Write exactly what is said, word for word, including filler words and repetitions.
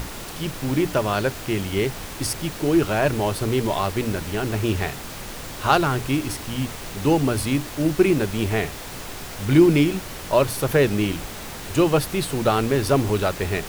की पूरी तवालत के लिए इसकी कोई गैर मौसमी मुआविन नदियाँ नहीं हैं। हालांकि इसकी दो मज़ीद ऊपरी नदी हैं, ब्लू नील और सफ़ेद नील, जो वस्ती सूडान में ज़म हो जाते हैं।